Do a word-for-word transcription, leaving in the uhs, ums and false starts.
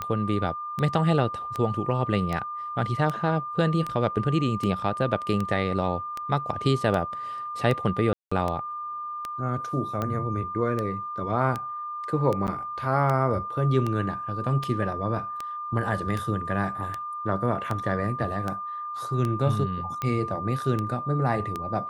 คนบีแบบไม่ต้องให้เราทวงทุกรอบอะไรเงี้ยบางทีถ้าถ้าเพื่อนที่เขาแบบเป็นเพื่อนที่ดีจริงๆอะเขาจะแบบเกรงใจเรามากกว่าที่จะแบบใช้ผลประโยชน์กับเราอ่ะอ่าถูกครับอันเนี้ยผมเห็นด้วยเลยแต่ว่าคือผมอ่ะถ้าแบบเพื่อนยืมเงินอ่ะเราก็ต้องคิดไว้แล้วว่าแบบมันอาจจะไม่คืนก็ได้อ่ะเราก็แบบทำใจไว้ตั้งแต่แรกละคืนก็อืคือมโอเคแต่ไม่คืนก็ไม่เป็นไรถือว่าแบบ